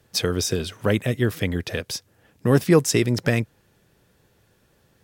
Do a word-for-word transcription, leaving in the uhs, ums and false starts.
services right at your fingertips. Northfield Savings Bank.